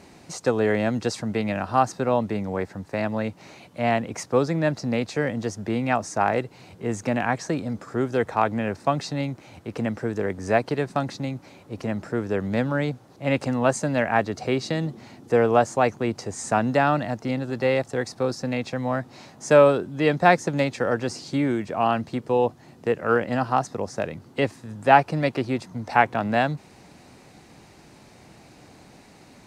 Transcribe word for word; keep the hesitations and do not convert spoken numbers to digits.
delirium just from being in a hospital and being away from family, and exposing them to nature and just being outside is going to actually improve their cognitive functioning. It can improve their executive functioning, it can improve their memory, and it can lessen their agitation. They're less likely to sundown at the end of the day if they're exposed to nature more. So the impacts of nature are just huge on people that are in a hospital setting. If that can make a huge impact on them,